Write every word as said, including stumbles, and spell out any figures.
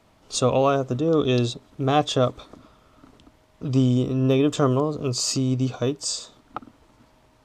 So all I have to do is match up the negative terminals and see the heights.